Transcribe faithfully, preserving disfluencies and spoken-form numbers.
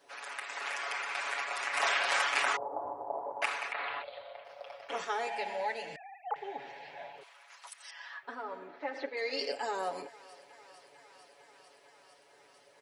Well, hi, good morning. Um, Pastor Barry, um,